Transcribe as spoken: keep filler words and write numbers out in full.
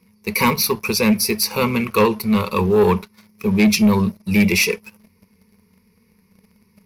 the Council presents its Herman Goldner Award for Regional Leadership.